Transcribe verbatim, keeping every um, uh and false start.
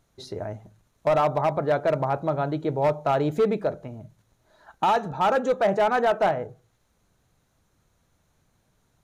से आए हैं और आप वहां पर जाकर महात्मा गांधी की बहुत तारीफें भी करते हैं। आज भारत जो पहचाना जाता है